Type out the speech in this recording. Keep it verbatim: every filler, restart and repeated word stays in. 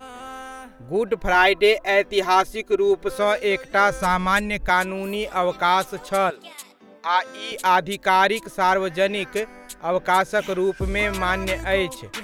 Good Friday ऐतिहासिक रूपसँ एकटा सामान्य कानूनी अवकाश छल आ ई आधिकारिक सार्वजनिक अवकाशक रूपमे मान्य अछि।